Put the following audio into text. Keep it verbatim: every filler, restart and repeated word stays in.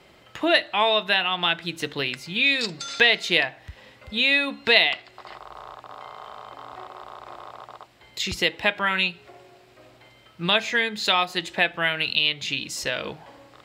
Put all of that on my pizza, please. You betcha. You bet. She said pepperoni, mushroom, sausage, pepperoni, and cheese. So